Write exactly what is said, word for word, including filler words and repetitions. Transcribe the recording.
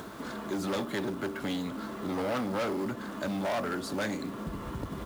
is located between Lorne Road and Lauders Lane.